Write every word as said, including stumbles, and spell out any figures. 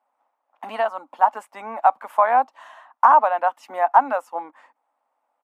wieder so ein plattes Ding abgefeuert. Aber dann dachte ich mir andersrum,